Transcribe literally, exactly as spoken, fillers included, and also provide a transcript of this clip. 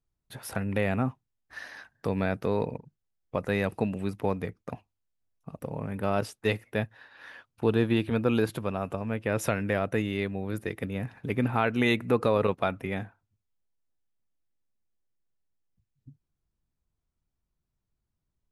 Sunday है ना, तो मैं तो, पता ही है आपको, मूवीज बहुत देखता हूँ। हाँ, तो मैं कहा आज देखते हैं। पूरे वीक में तो लिस्ट बनाता हूँ मैं, क्या संडे आता है ये मूवीज देखनी है, लेकिन हार्डली एक दो कवर हो पाती है।